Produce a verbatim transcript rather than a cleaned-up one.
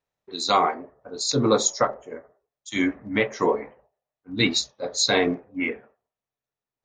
Design had a similar structure to "Metroid", released that same year.